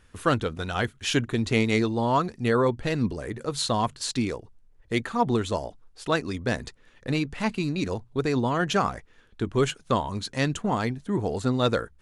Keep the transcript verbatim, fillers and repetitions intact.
The front of the knife should contain a long, narrow pen blade of soft steel, a cobbler's awl, slightly bent, and a packing needle with a large eye to push thongs and twine through holes in leather.